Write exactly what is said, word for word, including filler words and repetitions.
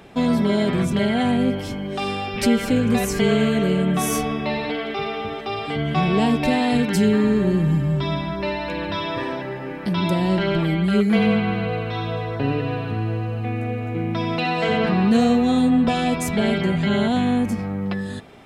What it's like to feel these feelings like I do, and I blame you. No one bites back their heart